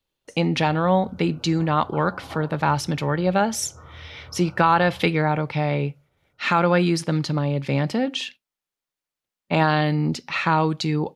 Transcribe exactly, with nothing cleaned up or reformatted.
in general, they do not work for the vast majority of us. So you got to figure out, okay, how do I use them to my advantage? And how do